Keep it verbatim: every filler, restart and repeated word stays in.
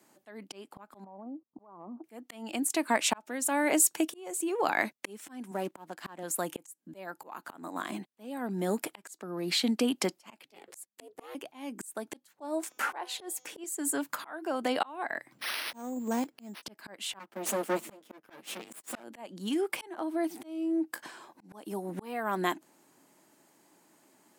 Third date guacamole? Well, good thing Instacart shoppers are as picky as you are. They find ripe avocados like it's their guac on the line. They are milk expiration date detectives. They bag eggs like the twelve precious pieces of cargo they are. So let Instacart shoppers overthink your groceries so that you can overthink what you'll wear on that